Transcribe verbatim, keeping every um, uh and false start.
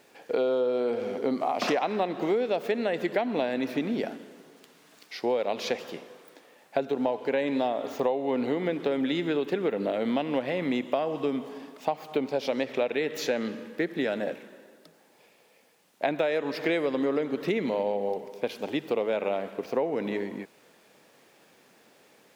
um að sé annan Guð að finna í því gamla en í því nýja. Svo er alls ekki. Heldur má greina þróun hugmynda um lífið og tilveruna, um mann og heim í báðum þáttum þessa mikla rit sem Biblían er. Enda er hún skrifuð á mjög löngu tíma og þess vegna hlýtur að vera einhver þróun í